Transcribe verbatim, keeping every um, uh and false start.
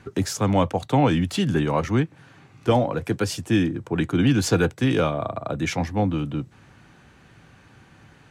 extrêmement important et utile d'ailleurs à jouer dans la capacité pour l'économie de s'adapter à, à des changements de, de